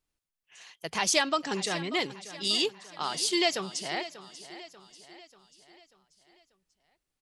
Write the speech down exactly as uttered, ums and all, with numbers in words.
자, 다시 한번 강조하면은 이 어, 신뢰 정책,